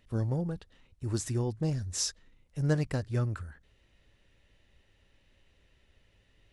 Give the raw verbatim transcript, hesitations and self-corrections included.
For a moment, it was the old man's, and then it got younger.